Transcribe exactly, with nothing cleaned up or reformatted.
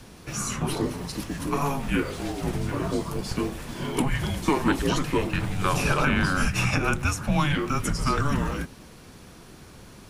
Oh, yeah. Yeah, at this point, that's exactly right.